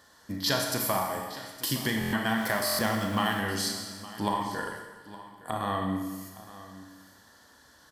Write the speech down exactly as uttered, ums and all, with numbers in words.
justify keeping Mackhouse down the minors longer. Um,